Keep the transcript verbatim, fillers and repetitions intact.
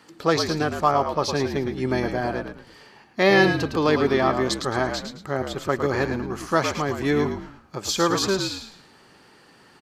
placed in that file, plus anything that you may have added. And to belabor the obvious, perhaps, perhaps if I go ahead and refresh my view of services,